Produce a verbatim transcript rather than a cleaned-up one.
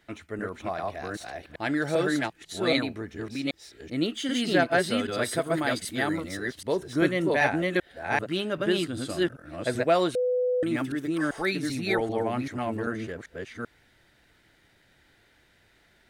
Entrepreneur Podcast. I'm your host, Randy Bridges. In each of these episodes, I cover my experiences, both good and bad, of being a business owner, as well as through the crazy world of entrepreneurship.